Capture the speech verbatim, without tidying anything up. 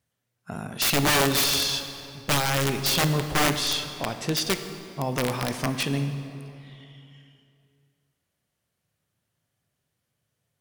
Uh, she was, by some reports, autistic, although high functioning.